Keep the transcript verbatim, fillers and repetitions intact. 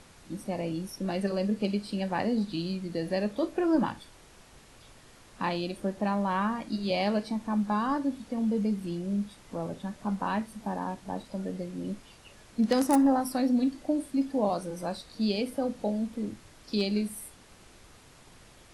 Não sei se era isso, mas eu lembro que ele tinha várias dívidas, era todo problemático. Aí ele foi pra lá e ela tinha acabado de ter um bebezinho, tipo, ela tinha acabado de se separar, acabado de ter um bebezinho. Então são relações muito conflituosas. Acho que esse é o ponto que eles